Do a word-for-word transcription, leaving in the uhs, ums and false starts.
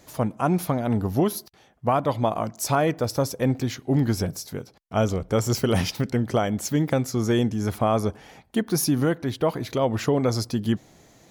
von Anfang an gewusst, war doch mal Zeit, dass das endlich umgesetzt wird. Also, das ist vielleicht mit dem kleinen Zwinkern zu sehen, diese Phase. Gibt es sie wirklich? Doch, ich glaube schon, dass es die gibt.